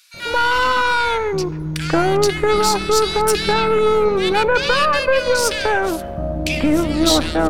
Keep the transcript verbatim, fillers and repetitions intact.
No! Go give up your soul and abandon yourself. Give yourself